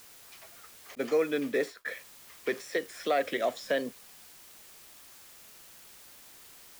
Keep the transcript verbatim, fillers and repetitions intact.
The golden disc, which sits slightly off center.